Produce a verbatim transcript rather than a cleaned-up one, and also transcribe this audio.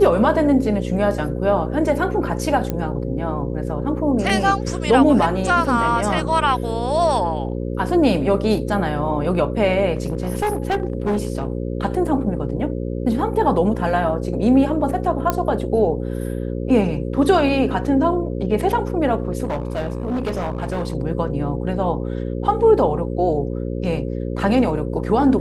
얼마 됐는지는 중요하지 않고요. 현재 상품 가치가 중요하거든요. 그래서 상품이 새 상품이라고 너무 많이 했잖아. 훼손되면 새 거라고. 아, 손님 여기 있잖아요. 여기 옆에 지금 제 새, 새 보이시죠? 같은 상품이거든요. 근데 상태가 너무 달라요. 지금 이미 한번 세탁을 하셔가지고 예, 도저히 같은 상 이게 새 상품이라고 볼 수가 없어요. 손님께서 가져오신 물건이요. 그래서 환불도 어렵고 예, 당연히 어렵고 교환도